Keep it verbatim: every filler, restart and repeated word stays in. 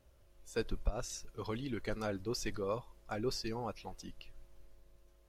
Cette passe relie le canal d'Hossegor à l'océan Atlantique.